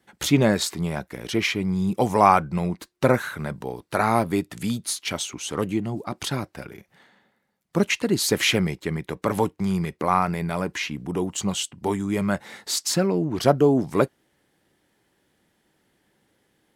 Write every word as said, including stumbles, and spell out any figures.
přinést nějaké řešení, ovládnout trh nebo trávit víc času s rodinou a přáteli. Proč tedy se všemi těmito prvotními plány na lepší budoucnost bojujeme s celou řadou vlek